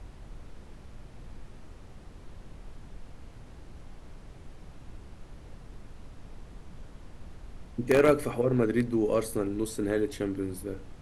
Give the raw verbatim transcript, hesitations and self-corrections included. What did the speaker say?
انت ايه رايك في حوار مدريد وارسنال نص نهائي الشامبيونز ده؟